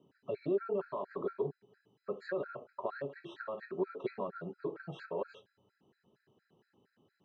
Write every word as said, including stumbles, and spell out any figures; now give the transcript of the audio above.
A year and a half ago, Mozilla quietly started working on an open source